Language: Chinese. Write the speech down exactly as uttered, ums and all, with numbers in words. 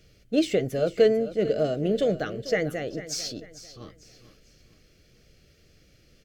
你选择跟这个呃民众党站在一起啊，